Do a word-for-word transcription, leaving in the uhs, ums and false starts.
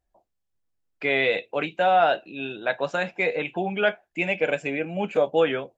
que ahorita la cosa es que el jungla tiene que recibir mucho apoyo